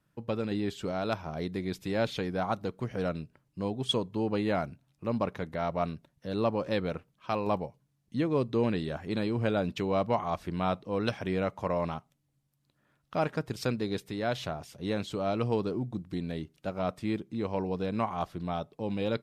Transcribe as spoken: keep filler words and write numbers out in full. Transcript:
u badanayay su'aalaha ay dhegeystayaasha idaacadda ku xiran noogu soo duubayaan lambarka gaaban ee labo eber hal labo iyagoo doonaya inay u helaan jawaabo caafimaad oo la xiriira corona. qaar ka tirsan dhegeystayaashaas ayaan su'aalahooda u gudbinay dhaqaatiir iyo howlwadeenno caafimaad oo meelo